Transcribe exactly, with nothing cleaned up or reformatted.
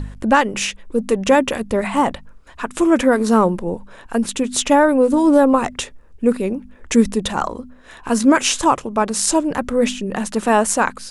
The bench, with the judge at their head, had followed her example, and stood staring with all their might, looking, truth to tell, as much startled by the sudden apparition as the fair sex.